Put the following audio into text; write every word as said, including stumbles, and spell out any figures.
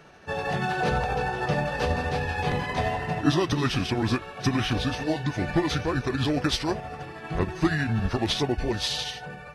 Is that delicious, or is it delicious? It's wonderful. Percy Faith and his orchestra, and theme from a summer place.